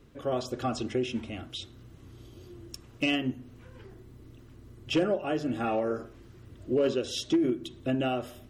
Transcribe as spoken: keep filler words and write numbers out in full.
across the concentration camps. And General Eisenhower was astute enough